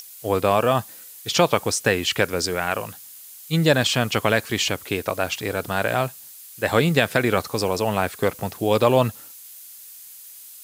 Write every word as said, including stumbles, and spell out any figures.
oldalra, és csatlakozz te is kedvező áron. Ingyenesen csak a legfrissebb két adást éred már el, de ha ingyen feliratkozol az onlifekör pont hu oldalon,